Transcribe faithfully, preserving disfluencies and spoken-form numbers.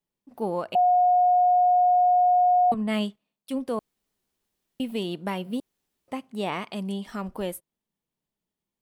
của hôm nay chúng tôi quý vị bài viết tác giả Annie Holmquist.